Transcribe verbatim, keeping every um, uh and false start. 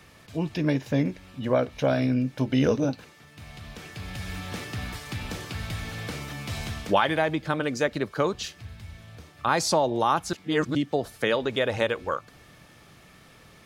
ultimate thing you are trying to build. Why did I become an executive coach? I saw lots of people fail to get ahead at work.